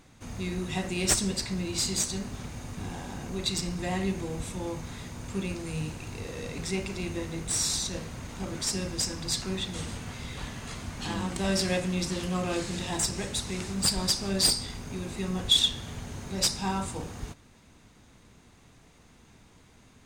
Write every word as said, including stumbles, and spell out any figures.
You have the estimates committee system, uh, which is invaluable for putting the uh, executive and its uh, public service under scrutiny. Um, those are avenues that are not open to House of Reps people, and so I suppose you would feel much less powerful.